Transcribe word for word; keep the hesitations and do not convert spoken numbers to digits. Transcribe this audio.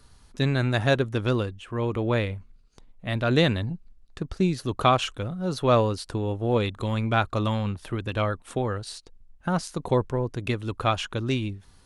Then and the head of the village rode away, and Olenin, to please Lukashka as well as to avoid going back alone through the dark forest, asked the corporal to give Lukashka leave.